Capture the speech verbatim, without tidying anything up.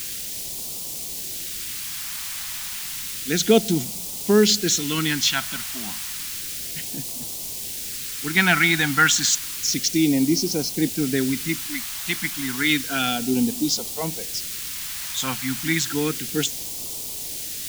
Let's go to First Thessalonians chapter four. We're going to read in verses sixteen, and this is a scripture that we typically, typically read uh, during the Feast of Trumpets. So if you please go to First